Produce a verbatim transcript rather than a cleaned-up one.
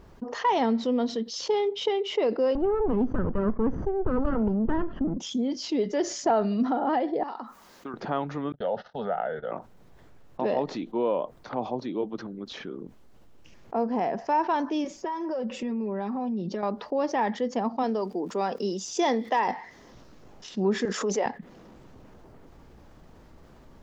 太阳之门是千千阙歌优美小调和辛德勒名单主题曲，这什么呀？就是太阳之门比较复杂一点，它有好几个，它有好几个不同的曲子。OK， 发放第三个剧目，然后你就要脱下之前换的古装，以现代服饰出现。